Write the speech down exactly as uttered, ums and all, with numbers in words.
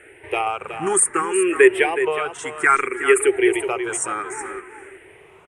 Dar nu stăm degeaba, ci chiar este o prioritate să